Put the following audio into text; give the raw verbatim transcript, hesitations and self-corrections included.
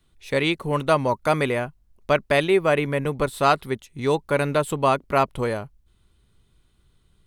ਸ਼ਰੀਕ ਹੋਣ ਦਾ ਮੌਕਾ ਮਿਲਿਆ, ਪਰ ਪਹਿਲੀ ਵਾਰੀ ਮੈਨੂੰ ਬਰਸਾਤ ਵਿੱਚ ਯੋਗ ਕਰਨ ਦਾ ਸੁਭਾਗ ਪ੍ਰਾਪਤ ਹੋਇਆ।